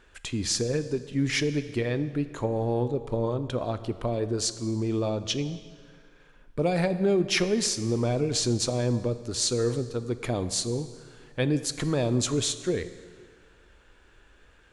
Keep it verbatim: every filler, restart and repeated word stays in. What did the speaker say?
'Tis said that you should again be called upon to occupy this gloomy lodging, but I had no choice in the matter, since I am but the servant of the council, and its commands were strict.